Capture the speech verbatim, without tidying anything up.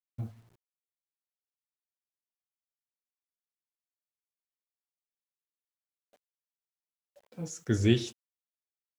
Das Gesicht.